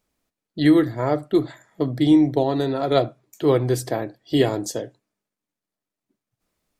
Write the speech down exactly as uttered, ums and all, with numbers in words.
"You would have to have been born an Arab to understand," he answered.